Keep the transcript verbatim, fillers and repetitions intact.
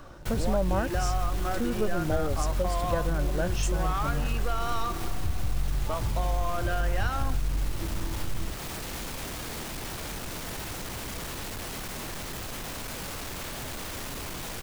Personal marks, two little moles close together on the left side of the neck.